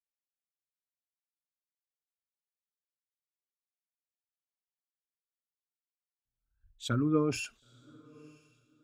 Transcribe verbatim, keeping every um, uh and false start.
Saludos.